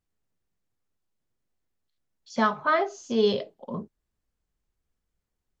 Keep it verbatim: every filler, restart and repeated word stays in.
小欢喜，我